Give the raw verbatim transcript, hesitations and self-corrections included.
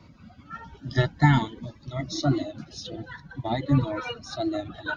The Town of North Salem is served by the North Salem Elementary